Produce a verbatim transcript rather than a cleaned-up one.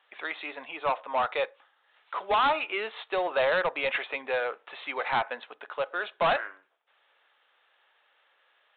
three season, he's off the market. Kawhi is still there. It'll be interesting to to see what happens with the Clippers, but